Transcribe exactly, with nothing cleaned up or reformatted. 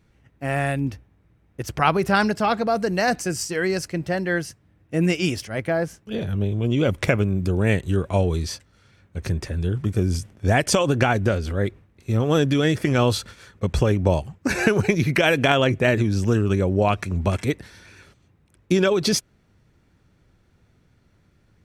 And it's probably time to talk about the Nets as serious contenders in the East, right, guys? Yeah, I mean, when you have Kevin Durant, you're always a contender because that's all the guy does, right? You don't want to do anything else but play ball. When you got a guy like that who's literally a walking bucket, you know, it just